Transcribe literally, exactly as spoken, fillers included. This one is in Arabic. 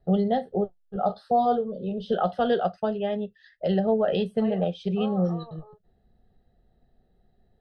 والناس والاطفال، مش الاطفال الاطفال يعني، اللي هو ايه سن ايوه العشرين اه وال... اه اه